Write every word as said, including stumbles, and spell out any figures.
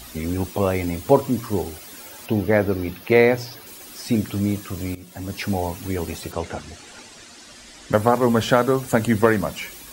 It will play an important role. Together with gas, seem to me to be a much more realistic alternative. Navarro Machado, thank you very much.